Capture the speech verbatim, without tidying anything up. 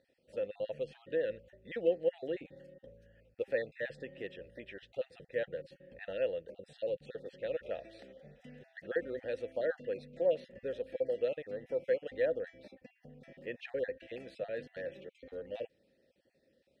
Central office den, you won't want to leave. The fantastic kitchen features tons of cabinets, an island, and solid surface countertops. The great room has a fireplace, plus there's a formal dining room for family gatherings. Enjoy a king-size master or model